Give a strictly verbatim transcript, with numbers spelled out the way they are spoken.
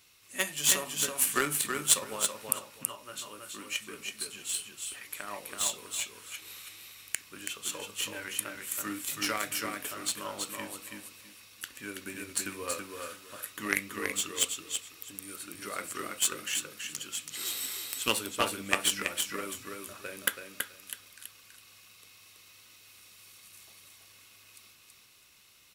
Yeah, just yeah, just fruit, fruit, sort of like, not, not necessarily fruit she be able to just, just pick out or such, but just sort of generic, generic fruit, dried, dried kind of smell. If you've, if you've ever been into uh, like a green grocers and you go through the dry fruit section, just smells like a bag of mixed dried fruit, I think, I think.